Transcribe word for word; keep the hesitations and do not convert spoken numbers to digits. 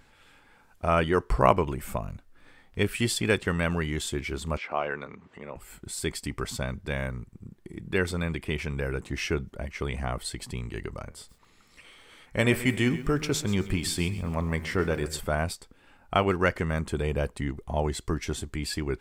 uh, you're probably fine. If you see that your memory usage is much higher than, you know, sixty percent, then there's an indication there that you should actually have sixteen gigabytes. And if you do purchase a new P C and want to make sure that it's fast, I would recommend today that you always purchase a P C with